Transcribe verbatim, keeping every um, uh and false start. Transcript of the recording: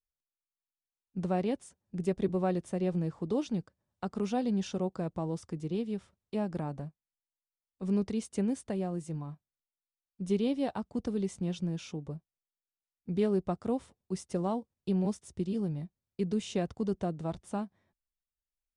Дворец, где пребывали царевна и художник, окружали неширокая полоска деревьев и ограда. Внутри стены стояла зима. Деревья окутывали снежные шубы. Белый покров устилал и мост с перилами, идущий откуда-то от дворца,